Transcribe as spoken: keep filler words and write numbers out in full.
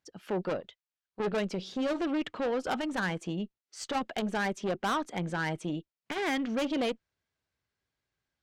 for good. We're going to heal the root cause of anxiety, stop anxiety about anxiety, and regulate